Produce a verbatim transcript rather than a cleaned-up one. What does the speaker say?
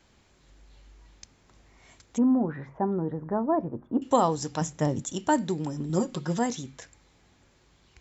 Ты можешь со мной разговаривать и паузу поставить и подумай, мной поговорит.